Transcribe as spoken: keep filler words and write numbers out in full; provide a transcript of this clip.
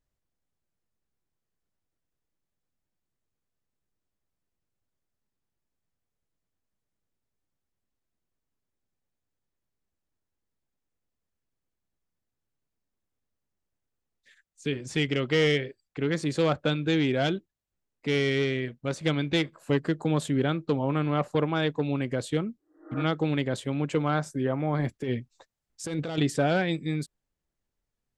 Sí, sí, creo que, creo que se hizo bastante viral, que básicamente fue que como si hubieran tomado una nueva forma de comunicación, una comunicación mucho más, digamos, este, centralizada en, en